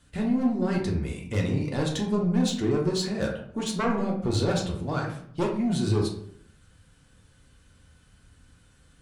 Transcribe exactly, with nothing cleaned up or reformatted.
Can you enlighten me any as to the mystery of this head, which though not possessed of life, yet uses its